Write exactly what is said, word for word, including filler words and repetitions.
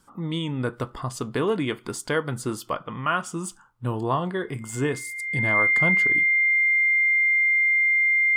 mean that the possibility of disturbances by the masses no longer exists in our country.